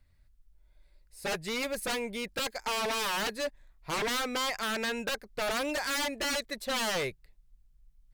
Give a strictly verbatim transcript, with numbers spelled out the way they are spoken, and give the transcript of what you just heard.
सजीव सङ्गीतक आवाज हवामे आनन्दक तरङ्ग आनि दैत छैक।